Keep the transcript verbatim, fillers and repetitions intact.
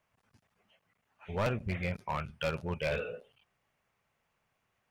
Work began on "Turbo Dash".